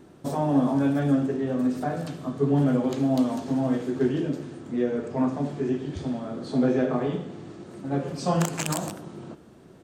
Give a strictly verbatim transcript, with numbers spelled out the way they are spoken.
En Allemagne, en Italie et en Espagne, un peu moins malheureusement en ce moment avec le Covid, mais pour l'instant toutes les équipes sont, sont basées à Paris. On a plus de cent mille clients.